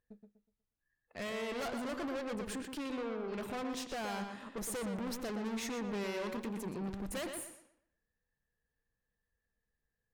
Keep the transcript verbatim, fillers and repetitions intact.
לא, זה לא כדורגל, זה פשוט כאילו, נכון שאתה עושה בוסט על מישהו ברוקט ליג הוא מתפוצץ?